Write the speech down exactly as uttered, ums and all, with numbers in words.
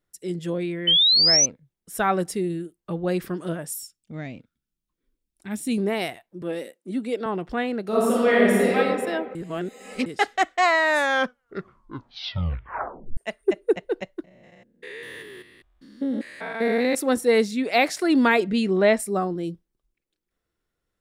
enjoy your right solitude away from us. Right. I seen that, but you getting on a plane to go somewhere and sit by yourself? Is one bitch. This one says you actually might be less lonely